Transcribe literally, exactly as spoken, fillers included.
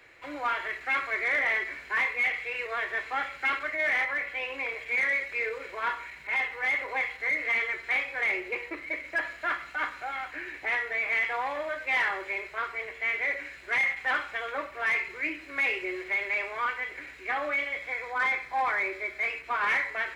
Was a trumpeter, and I guess he was the first trumpeter ever seen in Syracuse, what had red whiskers and a peg leg. And they had all the gals in Pumpkin Center dressed up to look like Greek maidens, and they wanted Joe Innocent's wife Horry to take part, but